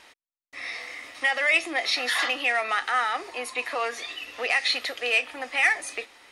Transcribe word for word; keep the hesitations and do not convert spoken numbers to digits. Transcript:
Now the reason that she's sitting here on my arm is because we actually took the egg from the parents